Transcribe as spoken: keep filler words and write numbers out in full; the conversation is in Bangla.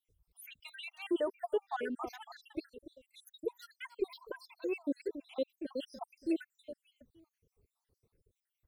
লোককে পরামর্শ